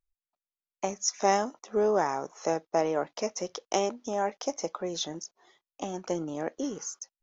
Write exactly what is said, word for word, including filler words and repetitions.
It is found throughout the Palearctic and Nearctic regions and the Near East.